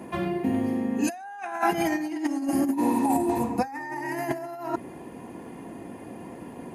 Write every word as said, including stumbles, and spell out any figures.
Loving you.